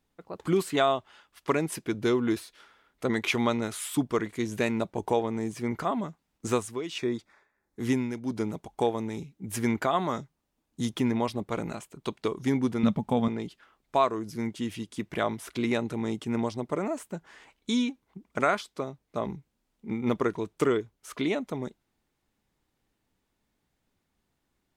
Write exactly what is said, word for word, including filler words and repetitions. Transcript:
Плюс я, в принципі, дивлюсь, там, якщо в мене супер якийсь день напакований дзвінками, зазвичай він не буде напакований дзвінками, які не можна перенести. Тобто він буде напакований парою дзвінків, які прям з клієнтами, які не можна перенести, і решта, там, наприклад, три з клієнтами.